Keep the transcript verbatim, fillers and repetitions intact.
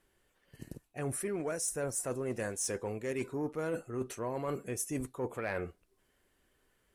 È un film western statunitense con Gary Cooper, Ruth Roman e Steve Cochran.